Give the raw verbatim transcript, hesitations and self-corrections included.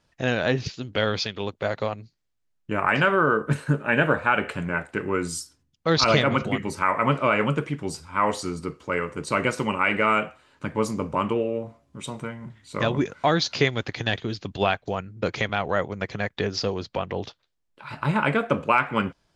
And it's embarrassing to look back on. Yeah, I never I never had a Kinect. It was Ours I like I came went with to one. people's house. I went oh I went to people's houses to play with it. So I guess the one I got like wasn't the bundle or something. Yeah, So we ours came with the Kinect. It was the black one that came out right when the Kinect did, so it was bundled. I I got the black one